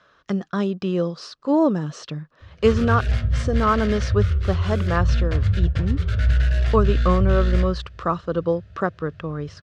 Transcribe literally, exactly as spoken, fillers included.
An ideal schoolmaster is not synonymous with the headmaster of Eton or the owner of the most profitable preparatory school.